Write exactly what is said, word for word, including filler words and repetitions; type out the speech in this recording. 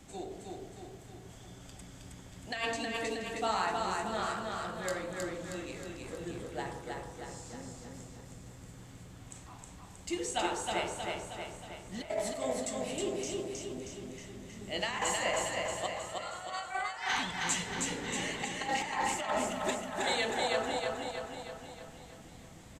nineteen fifty-five was not a very, very good year for little black, black, black. Tucson said, let's go to Haiti. And I said, all right.